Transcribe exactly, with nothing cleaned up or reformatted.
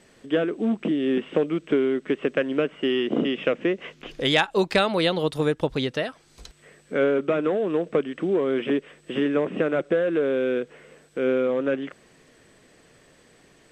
Gal ou qui sans doute que cet animal s'est, s'est échappé. Et il n'y a aucun moyen de retrouver le propriétaire ? euh, Bah non, non, pas du tout. Euh, j'ai, j'ai lancé un appel euh, euh, en indiquant